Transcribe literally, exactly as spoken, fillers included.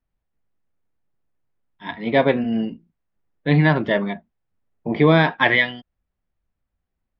อ่ะอันนี้ก็เป็นเรื่องที่น่าสนใจเหมือนกันผมคิดว่าอาจจะยัง